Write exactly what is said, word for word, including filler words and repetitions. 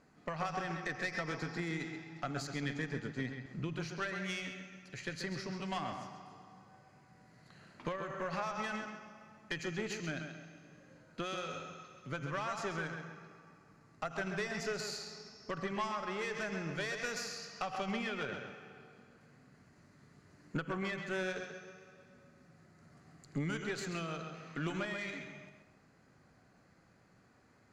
Për hatrin e tekave të tij, a meskinitetit të tij, du të shpreh një shqetësim shumë të madh për përhapjen e çuditshme të vetvrasjeve, a tendencës për t'i marrë jetën vetes a fëmijëve nëpërmjet mytjes në lumej